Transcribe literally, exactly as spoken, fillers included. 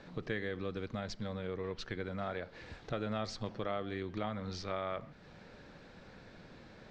od tega je bilo devetnajst milijonov evrov evropskega denarja. Ta denar smo porabili v glavnem za